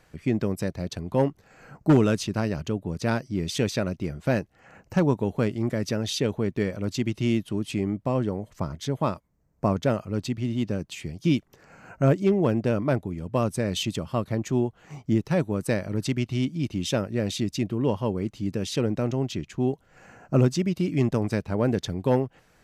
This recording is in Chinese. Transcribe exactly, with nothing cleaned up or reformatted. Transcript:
运动在台成功，鼓舞了其他亚洲国家也设下了典范。泰国国会应该将社会对 L G B T 族群包容法制化，保障 L G B T 的权益。而英文的曼谷邮报在十九号刊出以泰国在 L G B T 议题上仍然是进度落后为题的社论当中指出， L G B T 运动在台湾的成功